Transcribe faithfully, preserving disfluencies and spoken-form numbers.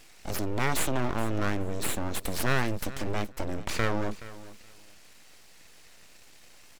as a national online resource designed to connect and empower